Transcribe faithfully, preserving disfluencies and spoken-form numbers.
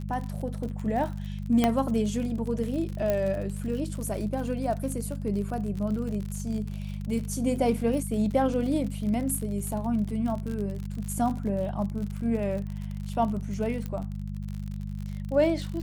pas trop trop de couleurs, mais avoir des jolies broderies euh, fleuries, je trouve ça hyper joli. Après c'est sûr que des fois des bandeaux, des petits, des petits détails fleuris, c'est hyper joli, et puis même c'est, ça rend une tenue un peu euh, toute simple, un peu plus, euh, je sais pas, un peu plus joyeuse quoi. Ouais, je trouve